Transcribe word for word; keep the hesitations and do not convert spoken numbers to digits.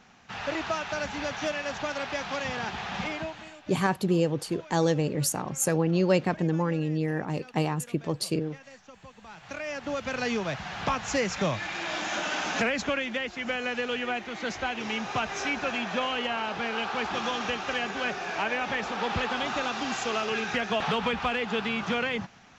You have to be able to elevate yourself. So when you wake up in the morning and you're, I, I ask people to. Crescono i decibel dello Juventus Stadium, impazzito di gioia per questo gol del tre a due. Aveva perso completamente la bussola l'Olympiacos dopo il pareggio di Llorente.